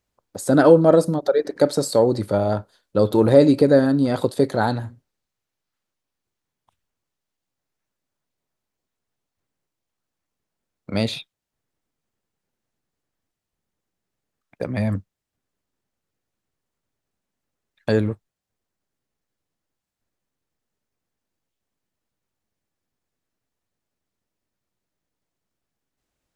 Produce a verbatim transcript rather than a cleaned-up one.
بس انا اول مره اسمع طريقه الكبسه السعودي، فلو تقولها لي كده يعني اخد فكره عنها. ماشي. تمام. حلو.